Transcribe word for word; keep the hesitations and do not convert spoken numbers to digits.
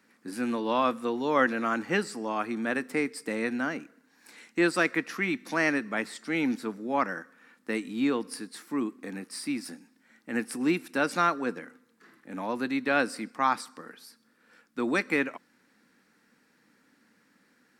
is in the law of the Lord, and on his law he meditates day and night. He is like a tree planted by streams of water that yields its fruit in its season, and its leaf does not wither. In all that he does, he prospers. The wicked